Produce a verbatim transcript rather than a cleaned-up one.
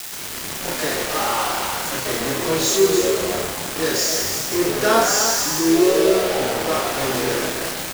Okay. Ah, okay. You consume it. Yes. It does lower the blood pressure.